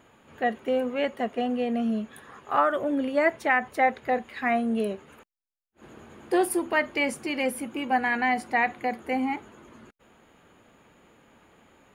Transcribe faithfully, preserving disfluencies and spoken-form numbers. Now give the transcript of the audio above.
करते हुए थकेंगे नहीं और उंगलियां चाट चाट कर खाएंगे। तो सुपर टेस्टी रेसिपी बनाना स्टार्ट करते हैं।